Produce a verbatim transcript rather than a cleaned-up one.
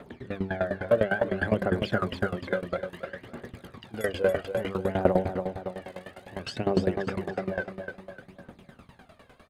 in there. I mean, I mean, helicopter sounds sounds good, but there's a, there's a rattle. It sounds like it's coming from that.